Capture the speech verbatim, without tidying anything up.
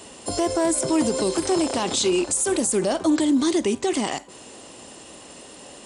Peppers பொழுதுபோக்கு தொலைக்காட்சி, சுட சுட உங்கள் மனதை தொட.